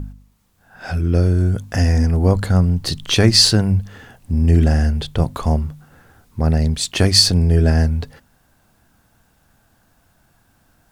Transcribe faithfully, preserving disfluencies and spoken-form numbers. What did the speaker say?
Hello and welcome to jason newland dot com. My name's Jason Newland,